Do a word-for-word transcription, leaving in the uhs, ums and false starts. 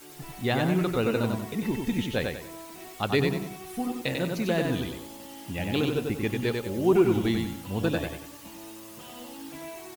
യാനിയുടെ പ്രകടനം എനിക്ക് ഒത്തിരി ഇഷ്ടമായി. അദ്ദേഹം ഫുൾ എനർജിയിലായിരുന്നില്ലേ? ഞങ്ങളെടുത്ത ടിക്കറ്റിന്റെ ഓരോ രൂപയും മുതലായി.